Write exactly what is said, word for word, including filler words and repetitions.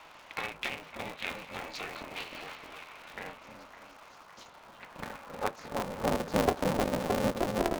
That's one.